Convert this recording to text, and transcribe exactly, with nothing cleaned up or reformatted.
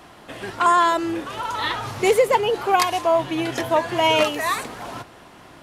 Um, this is an incredible, beautiful place.